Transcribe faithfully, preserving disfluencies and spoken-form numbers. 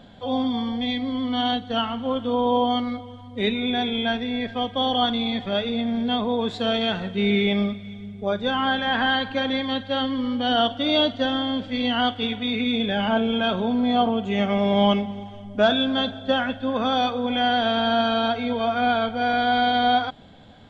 مما تعبدون إلا الذي فطرني فإنه سيهدين وجعلها كلمة باقية في عقبه لعلهم يرجعون بل متعت هؤلاء وآباءهم